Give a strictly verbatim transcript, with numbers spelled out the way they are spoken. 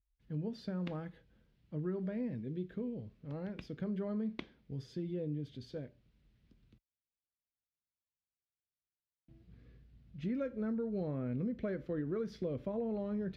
and we'll sound like a real band. It'd be cool. All right, so come join me. We'll see you in just a sec. G lick number one. Let me play it for you really slow. Follow along your